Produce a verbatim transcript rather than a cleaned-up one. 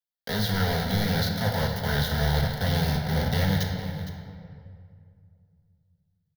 Israel doing this cover-up for Israel, bringing more damage